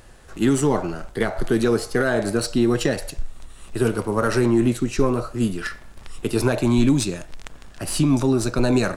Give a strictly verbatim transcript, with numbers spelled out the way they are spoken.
Иллюзорно. Тряпка то и дело стирает с доски его части. И только по выражению лиц ученых видишь. Эти знаки не иллюзия, а символы закономерности.